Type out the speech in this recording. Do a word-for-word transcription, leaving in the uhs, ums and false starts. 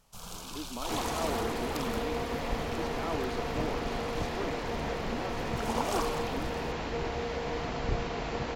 His mighty power is within me. His power is a force, strength, nothing, nothing.